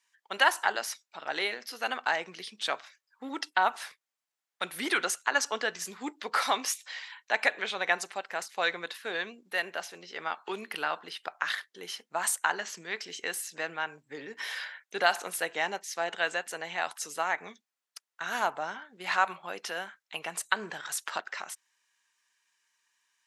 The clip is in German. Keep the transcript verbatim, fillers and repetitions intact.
Und das alles parallel zu seinem eigentlichen Job. Hut ab. Und wie du das alles unter diesen Hut bekommst, da könnten wir schon eine ganze Podcast-Folge mit füllen, denn das finde ich immer unglaublich beachtlich, was alles möglich ist, wenn man will. Du darfst uns da gerne zwei, drei Sätze nachher auch zu sagen. Aber wir haben heute ein ganz anderes Podcast.